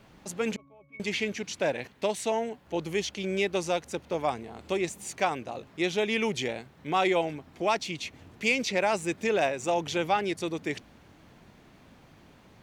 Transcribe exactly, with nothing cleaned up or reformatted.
Będzie około pięćdziesiąt cztery. To są podwyżki nie do zaakceptowania. To jest skandal. Jeżeli ludzie mają płacić pięć razy tyle za ogrzewanie co dotychczas,